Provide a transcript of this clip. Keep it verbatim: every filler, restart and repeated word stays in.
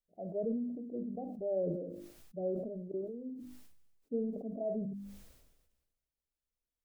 Agora a gente tem da bola. Da outra vez, eu comprava